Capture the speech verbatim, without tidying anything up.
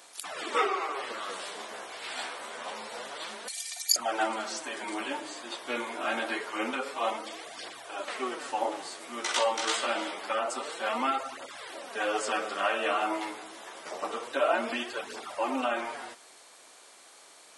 Mein Name ist Stephen Williams. Ich bin einer der Gründer von äh, Fluid Forms. Fluid Forms ist eine Grazer Firma, der seit drei Jahren Produkte anbietet, online